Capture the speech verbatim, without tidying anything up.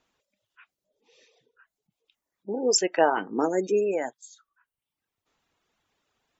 Музыка, молодец.